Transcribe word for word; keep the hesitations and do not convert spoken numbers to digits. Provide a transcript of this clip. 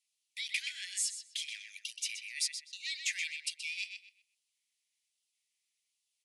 Because Camry continues in training today.